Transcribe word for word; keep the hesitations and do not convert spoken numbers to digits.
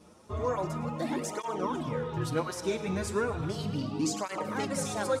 World, what the heck's going on here? There's no escaping this room. Maybe he's trying to fix something.